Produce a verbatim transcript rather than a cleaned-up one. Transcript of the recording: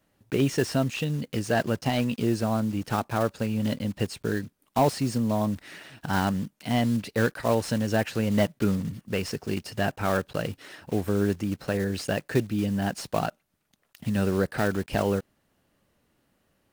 base assumption is that Letang is on the top power play unit in Pittsburgh all season long, um, and Erik Karlsson is actually a net boon, basically, to that power play over the players that could be in that spot. You know, the Rickard Rakell or